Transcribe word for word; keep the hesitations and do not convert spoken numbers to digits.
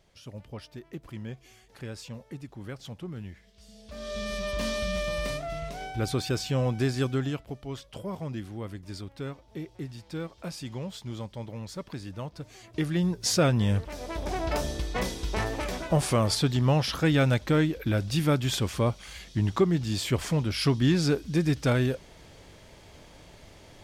seront projetés et primés. Création et découverte sont au menu. L'association Désir de lire propose trois rendez-vous avec des auteurs et éditeurs à Sigons. Nous entendrons sa présidente, Evelyne Sagne. Enfin, ce dimanche, Rayan accueille La Diva du Sofa, une comédie sur fond de showbiz. Des détails